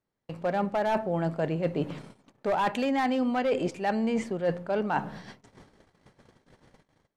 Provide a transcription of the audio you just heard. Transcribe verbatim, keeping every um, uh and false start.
પરંપરા પૂર્ણ કરી હતી। તો આટલી નાની ઉંમરે ઇસ્લામની સૂરત કલમા